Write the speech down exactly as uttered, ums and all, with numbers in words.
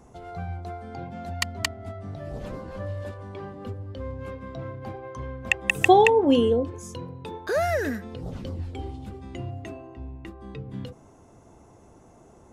Four wheels. Ah.